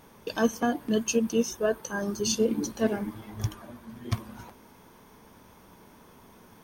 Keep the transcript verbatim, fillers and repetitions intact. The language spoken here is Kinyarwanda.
Arthur na Judith batangije igitaramo.